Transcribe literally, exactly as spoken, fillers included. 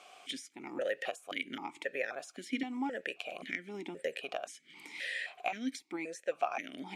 Just going to really piss Layton off, to be honest, because he doesn't want to be king. I really don't think he does. Alex brings the vial,